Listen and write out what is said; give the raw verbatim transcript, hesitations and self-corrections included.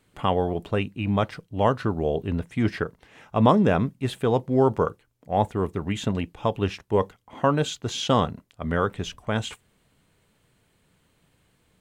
power will play a much larger role in the future. Among them is Philip Warburg, author of the recently published book Harness the Sun, America's Quest